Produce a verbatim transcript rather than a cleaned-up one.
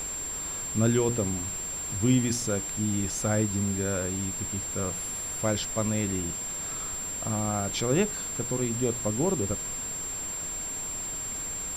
налетом вывесок и сайдинга, и каких-то фальш-панелей. А человек, который идет по городу, это